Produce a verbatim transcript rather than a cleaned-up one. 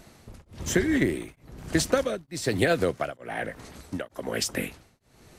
Sí, estaba diseñado para volar, no como este.